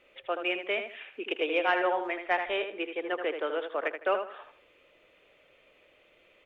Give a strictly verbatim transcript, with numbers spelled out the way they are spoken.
correspondiente y que te llega luego un mensaje diciendo que todo es correcto.